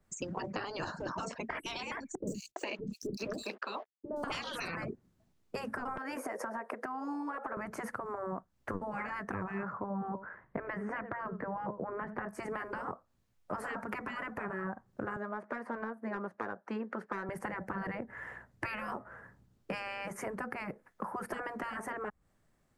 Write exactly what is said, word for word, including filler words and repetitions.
cincuenta años, no sé qué, se explicó. Y como dices, o sea, que tú aproveches como tu hora de trabajo, en vez de ser productivo, uno estar chismeando, o sea, qué padre para las demás personas, digamos, para ti, pues para mí estaría padre, pero eh, siento que justamente das el